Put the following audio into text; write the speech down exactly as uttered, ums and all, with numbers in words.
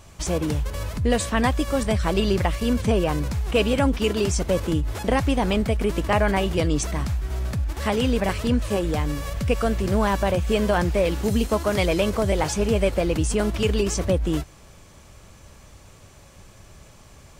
serie. Los fanáticos de Jalil Ibrahim Ceyhan, que vieron Kirli y Sepeti, rápidamente criticaron al guionista. Jalil Ibrahim Ceyhan, que continúa apareciendo ante el público con el elenco de la serie de televisión Kirli y Sepeti,